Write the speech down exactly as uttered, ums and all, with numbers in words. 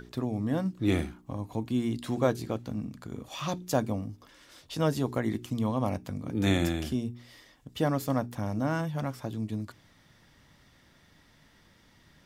들어오면 예. 어, 거기 두 가지가 어떤 그 화합 작용, 시너지 효과를 일으키는 경우가 많았던 것 같아요. 네. 특히 피아노 소나타나 현악 사중주는